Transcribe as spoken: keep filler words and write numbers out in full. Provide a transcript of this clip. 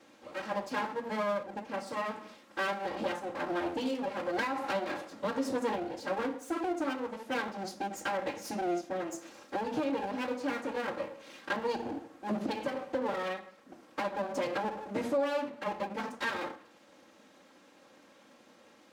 I had a chat with the, the cashier, and he asked me about my I D, we had a laugh, I left. Well, this was in English. I went second time with a friend who speaks Arabic, Sudanese friends, and we came in, we had a chat in Arabic, and we, we picked up the wire, I got it, and before I, I got out,